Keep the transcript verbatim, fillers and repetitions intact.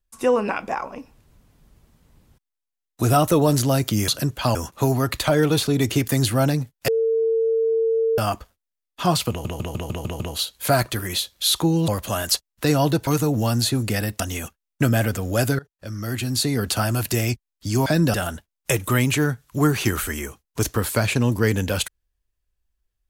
still am not bowing. Without the ones like you and Powell who work tirelessly to keep things running, up. Hospitals, factories, schools, or plants, they all depend on the ones who get it done. You. No matter the weather, emergency, or time of day, you're done. At Grainger, we're here for you with professional-grade industrial